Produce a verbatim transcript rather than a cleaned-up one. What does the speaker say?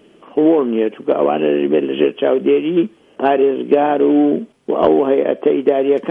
خۆ نییە چونکە ئەوانە دەبێت لەژێر چاودێری پارێزگار و ئەو هەیئەتە ئیداریەکە